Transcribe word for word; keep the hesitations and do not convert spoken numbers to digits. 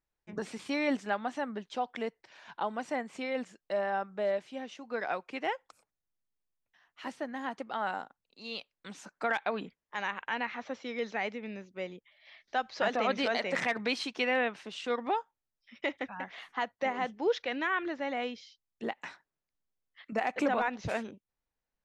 بس سيريالز لو مثلا بالشوكلت، او مثلا سيريالز فيها شوجر او كده، حاسه انها هتبقى ايه مسكره قوي. انا انا حاسه سيريالز عادي بالنسبه لي. طب سؤال تاني، هتقعدي سؤال تاني. تخربشي كده في الشوربه. مش عارفه. هت قولي. هتبوش كأنها عامله زي العيش. لا، ده اكل طب بط. عندي سؤال.